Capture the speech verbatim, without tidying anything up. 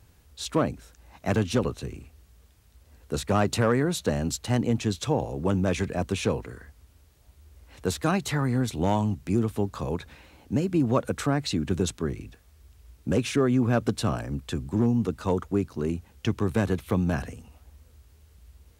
strength, and agility. The Skye Terrier stands ten inches tall when measured at the shoulder. The Skye Terrier's long, beautiful coat may be what attracts you to this breed. Make sure you have the time to groom the coat weekly to prevent it from matting.